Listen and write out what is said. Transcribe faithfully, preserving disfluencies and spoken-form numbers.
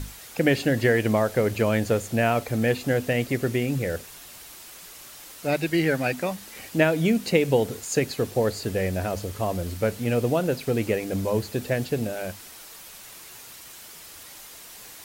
Commissioner Jerry DeMarco joins us now. Commissioner, thank you for being here. Glad to be here, Michael. Now, you tabled six reports today in the House of Commons, but, you know, the one that's really getting the most attention, uh,